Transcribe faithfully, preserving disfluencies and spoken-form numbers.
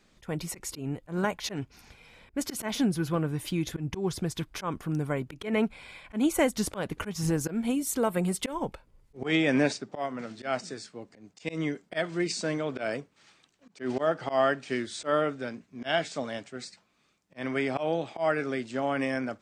twenty sixteen election. Mister Sessions was one of the few to endorse Mister Trump from the very beginning, and he says despite the criticism, he's loving his job. We in this Department of Justice will continue every single day to work hard to serve the national interest, and we wholeheartedly join in the